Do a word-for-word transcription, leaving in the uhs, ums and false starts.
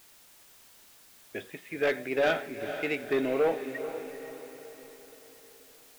Pestizidak dira bizirik den oro